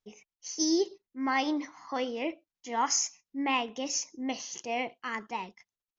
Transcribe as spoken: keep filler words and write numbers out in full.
Hi mae'n hwyr dros megis milltir adeg.